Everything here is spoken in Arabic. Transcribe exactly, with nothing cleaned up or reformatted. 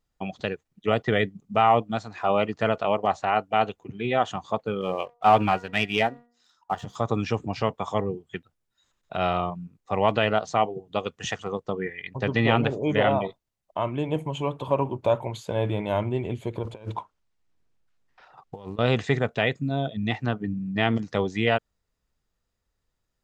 مختلف. دلوقتي بقيت بقعد مثلا حوالي ثلاث او اربع ساعات بعد الكليه عشان خاطر آه، اقعد مع زمايلي يعني، عشان خاطر نشوف مشروع التخرج وكده. آم، فالوضع لا صعب وضاغط بشكل غير طبيعي. انت انتوا الدنيا عندك في بتعملوا ايه الكليه عامله بقى؟ ايه؟ عاملين ايه في مشروع التخرج بتاعكم السنة دي؟ يعني عاملين ايه الفكرة بتاعتكم؟ والله الفكره بتاعتنا ان احنا بنعمل توزيع